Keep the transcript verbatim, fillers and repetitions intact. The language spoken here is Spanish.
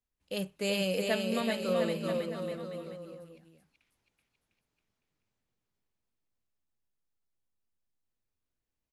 este, esta misma metodología.